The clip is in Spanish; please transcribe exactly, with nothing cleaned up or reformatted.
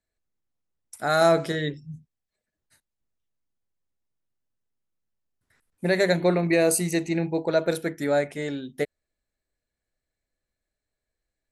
Ah, ok. Mira que acá en Colombia sí se tiene un poco la perspectiva de que el